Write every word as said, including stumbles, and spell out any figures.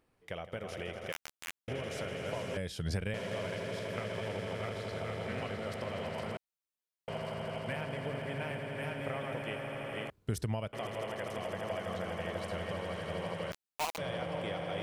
Kela perusliikkeen vuorossa Foundation, niin se reikaveri Franco Columbo kanssa, se oli myös todella vahva. Nehän niin kuin, niin näin, nehän Francokin pystyi mavettaan kolme kertaa, mikä paikallisen, niin se oli todella vahvoja. Jätkiä